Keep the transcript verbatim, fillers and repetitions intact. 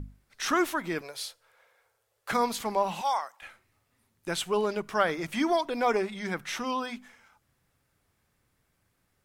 True forgiveness comes from a heart that's willing to pray. If you want to know that you have truly